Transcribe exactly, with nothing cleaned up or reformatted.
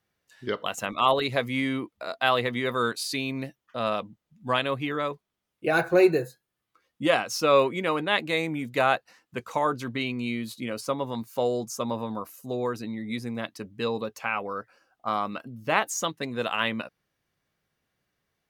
Yep. Last time, Ali, have you, uh, Ali, have you ever seen uh, Rhino Hero? Yeah, I played this. Yeah, so, you know, in that game, you've got the cards are being used, you know, some of them fold, some of them are floors, and you're using that to build a tower. Um, that's something that I'm